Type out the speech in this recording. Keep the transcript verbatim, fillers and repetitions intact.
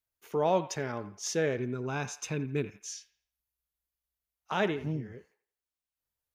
Frogtown said in the last ten minutes. I didn't Hmm. hear it.